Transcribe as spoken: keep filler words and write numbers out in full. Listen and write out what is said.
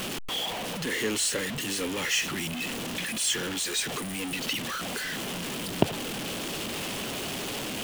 The hillside is a lush green and serves as a community park.